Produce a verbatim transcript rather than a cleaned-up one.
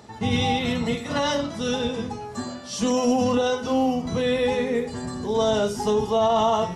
imigrante, chorando pela saudade.